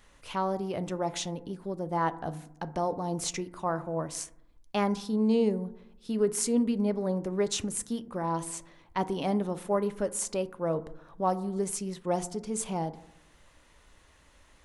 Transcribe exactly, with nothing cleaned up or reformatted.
Physicality and direction equal to that of a Beltline streetcar horse. And he knew he would soon be nibbling the rich mesquite grass at the end of a forty-foot stake rope while Ulysses rested his head